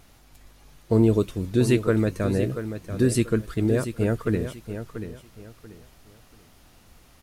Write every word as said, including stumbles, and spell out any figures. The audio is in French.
On y retrouve deux écoles maternelles, deux écoles primaires et un collège.